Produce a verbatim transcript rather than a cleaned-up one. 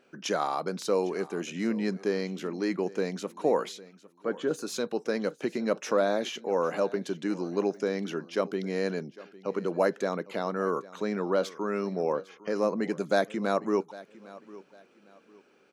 job. And so if there's union things or legal things, of course. But just a simple thing of picking up trash or helping to do the little things or jumping in and helping to wipe down a counter or clean a restroom or, hey, let me get the vacuum out real quick.